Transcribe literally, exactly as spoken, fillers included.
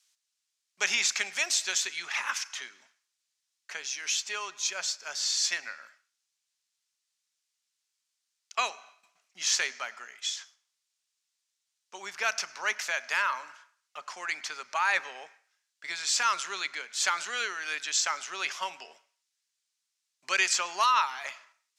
But he's convinced us that you have to, because you're still just a sinner. Oh, you're saved by grace. But we've got to break that down according to the Bible, because it sounds really good, sounds really religious, sounds really humble. But it's a lie